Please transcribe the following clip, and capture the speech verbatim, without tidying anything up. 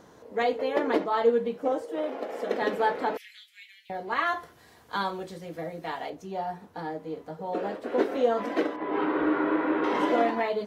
right there. My body would be close to it. Sometimes laptops are held right on your lap, um, which is a very bad idea. Uh, the, the whole electrical field is going right into